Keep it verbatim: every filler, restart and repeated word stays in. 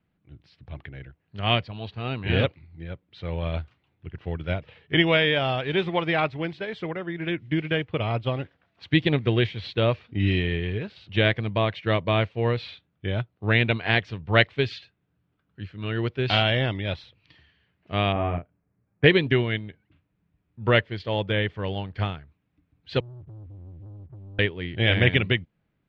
It's the Pumpkinator. Oh, it's almost time, yeah. Yep, yep. So uh, looking forward to that. Anyway, uh, it is one of the Odds Wednesdays, so whatever you do today, put odds on it. Speaking of delicious stuff. Yes. Jack in the Box dropped by for us. Yeah. Random Acts of Breakfast. Are you familiar with this? I am, yes. Uh, they've been doing breakfast all day for a long time. So lately. Yeah, making a big